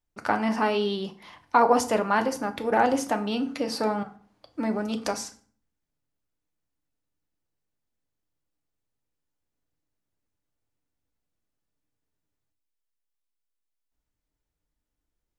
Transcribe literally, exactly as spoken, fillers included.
volcanes hay aguas termales naturales también que son muy bonitas.